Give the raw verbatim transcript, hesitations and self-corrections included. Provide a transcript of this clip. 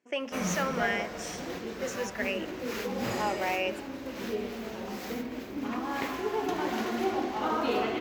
Thank you so much. This was great. All right.